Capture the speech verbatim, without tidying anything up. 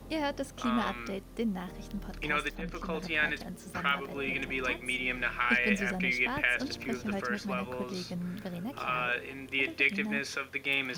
Ihr hört das Klima-Update, den Nachrichtenpodcast. You know, the difficulty on it's probably going to be like medium to high after you get past a few of the first levels. Uh, and the addictiveness of the game is